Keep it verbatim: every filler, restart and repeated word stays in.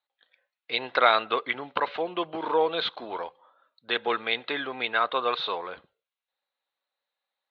entrando in un profondo burrone scuro, debolmente illuminato dal sole.